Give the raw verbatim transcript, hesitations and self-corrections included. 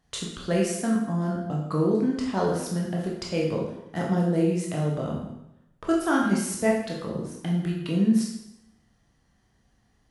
to place them on a golden talisman of a table at my lady's elbow, puts on his spectacles and begins